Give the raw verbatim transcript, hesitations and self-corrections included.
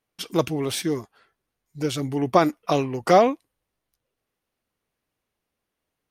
la població, desenvolupant el local